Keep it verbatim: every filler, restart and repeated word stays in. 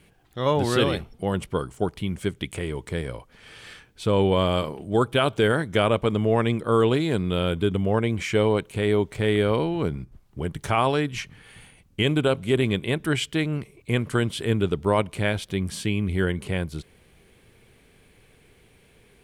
Oh, the really? City, Orangeburg, fourteen fifty K O K O. So uh, worked out there, got up in the morning early and uh, did the morning show at K O K O and went to college. Ended up getting an interesting entrance into the broadcasting scene here in Kansas.